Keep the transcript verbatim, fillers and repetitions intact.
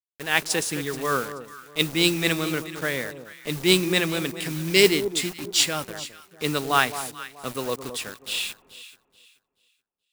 and accessing your word and being men and women of prayer and being men and women committed to each other in the life of the local church.